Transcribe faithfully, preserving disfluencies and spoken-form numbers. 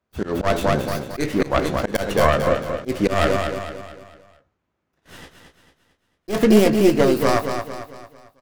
If you're watching, if you're watching, I got you are, if you are. If an E M P goes off